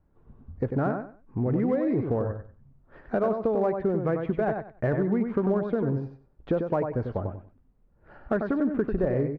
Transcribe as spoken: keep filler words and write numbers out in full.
If not, what are you waiting for? I'd also like to invite you back every week for more sermons just like this one. Our sermon for today